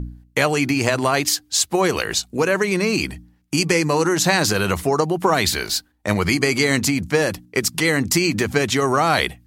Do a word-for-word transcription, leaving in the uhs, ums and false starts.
L E D headlights, spoilers, whatever you need. eBay Motors has it at affordable prices. And with eBay Guaranteed Fit, it's guaranteed to fit your ride.